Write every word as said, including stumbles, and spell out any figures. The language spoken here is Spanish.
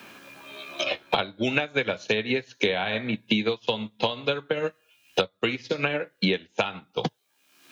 Algunas de las series que ha emitido son Thunderbird, The Prisoner y El Santo.